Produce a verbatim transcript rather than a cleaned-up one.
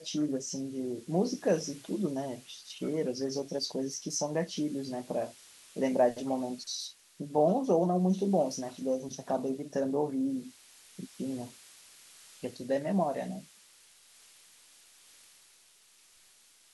gatilho, assim, de músicas e tudo, né? Cheiro, às vezes outras coisas que são gatilhos, né? Para lembrar de momentos bons ou não muito bons, né? Que daí a gente acaba evitando ouvir, enfim, né? Porque tudo é memória, né?